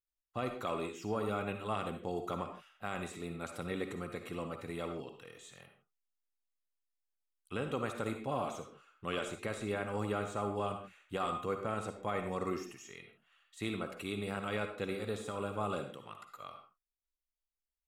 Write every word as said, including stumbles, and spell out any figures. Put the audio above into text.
Paikka oli suojainen Lahdenpoukama Äänislinnasta neljäkymmentä kilometriä luoteeseen. Lentomestari Paaso nojasi käsiään ohjainsauvaan ja antoi päänsä painua rystysiin. Silmät kiinni hän ajatteli edessä olevaa lentomatkaa.